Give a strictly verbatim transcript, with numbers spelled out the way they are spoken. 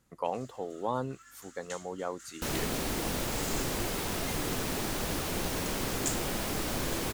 港島灣附近有冇幼稚園？